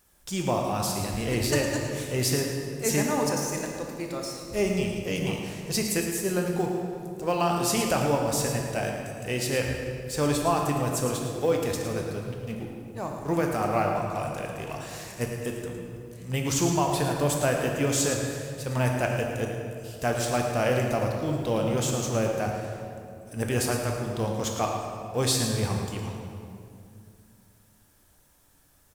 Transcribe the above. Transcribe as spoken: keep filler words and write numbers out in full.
kiva asia, niin ei se... Ei se, ei se, se nouse sinne top vitos. Ei niin, ei niin. Ja sitten se, sillä niin kuin, tavallaan siitä huomasi sen, että, että ei se, se olisi vaatinut, että se olisi oikeasti otettu, että nyt niin kuin ruvetaan raivan kalenteritilaa. Et, et, niin kuin summauksena tuosta, että, että jos se semmoinen, että, että, että täytyisi laittaa elintavat kuntoon, niin jos se on sulle, että ne pitäisi laittaa kuntoon, koska olisi sen ihan kiva.